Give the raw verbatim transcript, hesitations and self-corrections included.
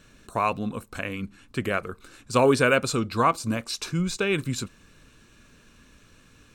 problem of pain together. As always, that episode drops next Tuesday, and if you subscribe